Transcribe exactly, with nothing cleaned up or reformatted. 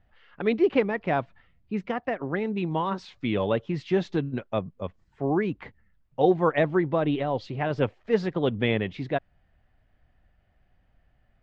I mean, D K Metcalf, he's got that Randy Moss feel. Like he's just a, a, a freak over everybody else. He has a physical advantage. He's got